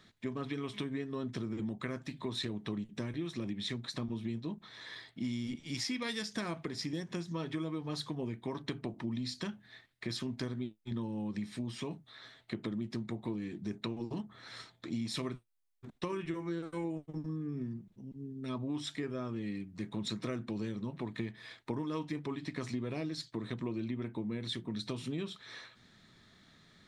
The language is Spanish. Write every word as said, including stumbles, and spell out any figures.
Yo más bien lo estoy viendo entre democráticos y autoritarios, la división que estamos viendo. Y, y sí, vaya, esta presidenta, es más, yo la veo más como de corte populista, que es un término difuso que permite un poco de, de todo. Y sobre todo yo veo un- una búsqueda de, de concentrar el poder, ¿no? Porque por un lado tiene políticas liberales, por ejemplo, de libre comercio con Estados Unidos,